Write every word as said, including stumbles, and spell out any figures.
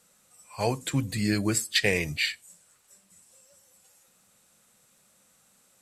How to deal with change.